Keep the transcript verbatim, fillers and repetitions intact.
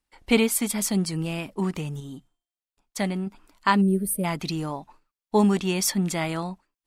베레스 자손 중에 우데니. 저는 암미후스의 아들이요 오므리의 손자요